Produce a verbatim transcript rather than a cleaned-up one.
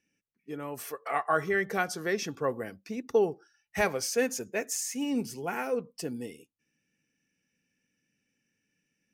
you know, for our, our hearing conservation program. People have a sense that that seems loud to me.